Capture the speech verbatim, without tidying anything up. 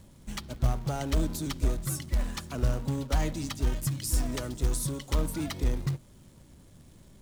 My papa no to get, and I go buy the jet. You see, I'm just so confident.